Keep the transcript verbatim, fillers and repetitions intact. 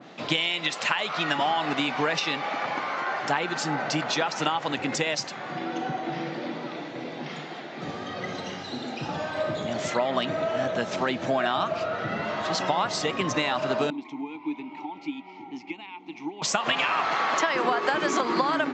Again, just taking them on with the aggression. Davidson did just enough on the contest. Now Froling at the three-point arc. Just five seconds now for the Boomers to work with, and Conti is going to have to draw something up. Tell you what, that is a lot of